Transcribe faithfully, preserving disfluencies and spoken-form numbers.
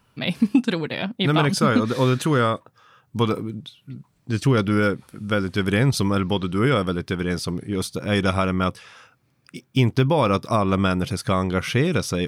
mig, tror det. Ibland. Nej men exakt, och det, och det tror jag både, det tror jag du är väldigt överens om, eller både du och jag är väldigt överens om, just är ju det här med att inte bara att alla människor ska engagera sig